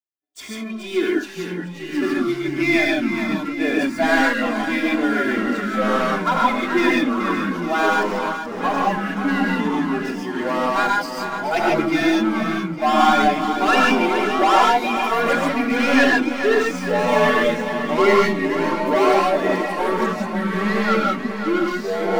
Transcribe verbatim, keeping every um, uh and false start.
Two years since we began this back on January. How we did last, I can begin by finding why we first began this series. When we first began this series.